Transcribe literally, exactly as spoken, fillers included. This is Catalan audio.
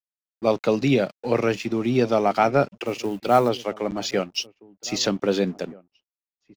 L'alcaldia o regidoria delegada resoldrà les reclamacions, si se'n presenten.